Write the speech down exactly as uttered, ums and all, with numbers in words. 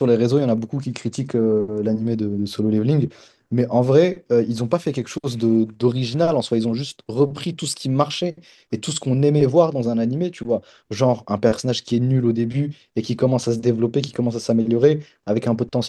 sur les réseaux, il y en a beaucoup qui critiquent euh, l'animé de, de Solo Leveling. Mais en vrai, euh, ils n'ont pas fait quelque chose de, d'original en soi. Ils ont juste repris tout ce qui marchait et tout ce qu'on aimait voir dans un animé, tu vois. Genre un personnage qui est nul au début et qui commence à se développer, qui commence à s'améliorer avec un potentiel